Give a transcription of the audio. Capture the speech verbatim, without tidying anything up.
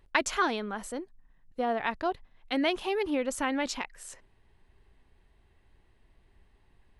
Italian lesson, the other echoed, and then came in here to sign my checks.